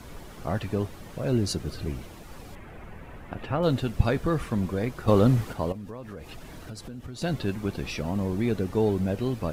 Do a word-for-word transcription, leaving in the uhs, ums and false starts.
Article by Elizabeth Lee. A talented piper from Greg Cullen, Colin Broderick, has been presented with the Sean O'Riordan Gold Medal by